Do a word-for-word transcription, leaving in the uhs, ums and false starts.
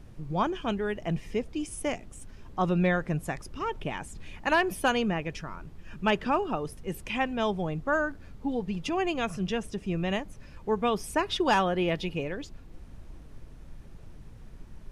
one hundred fifty-six of American Sex Podcast, and I'm Sunny Megatron. My co-host is Ken Melvoin Berg, who will be joining us in just a few minutes. We're both sexuality educators,